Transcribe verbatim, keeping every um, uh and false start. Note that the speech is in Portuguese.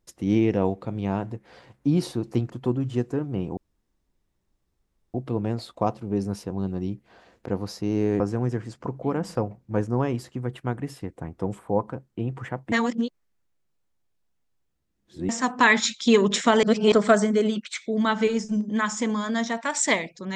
esteira ou caminhada. Isso eu tento todo dia também, ou, ou pelo menos quatro vezes na semana ali, para você fazer um exercício pro coração. Mas não é isso que vai te emagrecer, tá? Então foca em puxar peso. Então, essa parte que eu te falei, que eu tô fazendo elíptico uma vez na semana já tá certo, né?